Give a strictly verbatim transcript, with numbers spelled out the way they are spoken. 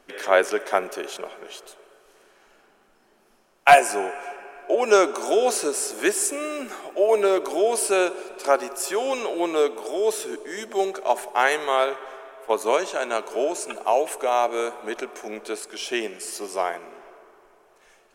Kreisel kannte ich noch nicht. Also, ohne großes Wissen, ohne große Tradition, ohne große Übung auf einmal vor solch einer großen Aufgabe Mittelpunkt des Geschehens zu sein.